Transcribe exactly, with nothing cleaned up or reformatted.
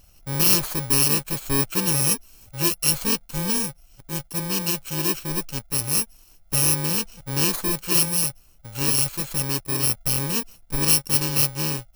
मैं इस बारे च सोचना जे असें कि'यां इक म्हीने चिरें शुरू कीता हा, तां में नेईं सोचेआ हा जे अस समें कोला पैह्लें पूरा करी लैगे।